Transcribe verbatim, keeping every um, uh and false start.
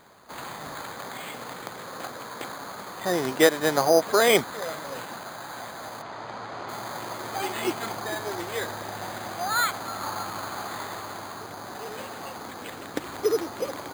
Can't even get it in the whole frame. Hey, now you come stand over here. What?